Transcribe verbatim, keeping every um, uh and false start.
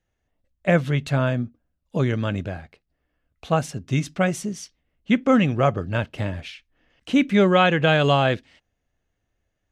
every time or your money back. Plus, at these prices, you're burning rubber, not cash. Keep your ride or die alive